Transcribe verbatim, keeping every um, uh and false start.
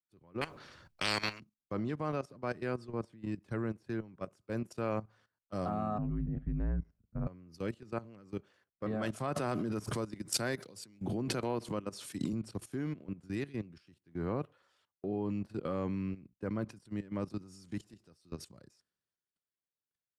Rolle. Ähm, bei mir war das aber eher sowas wie Terence Hill und Bud Spencer, ähm, Ah, Louis de Funès, ähm, solche Sachen. Also bei, ja. Mein Vater hat mir das quasi gezeigt, aus dem Grund heraus, weil das für ihn zur Film- und Seriengeschichte gehört. Und ähm, der meinte zu mir immer so, das ist wichtig, dass du das weißt.